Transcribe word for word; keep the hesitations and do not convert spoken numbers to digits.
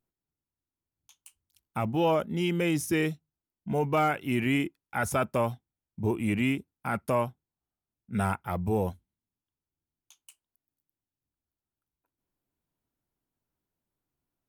abụọ n'ime ise mụbaa iri asatọ bụ iri atọ na abụọ.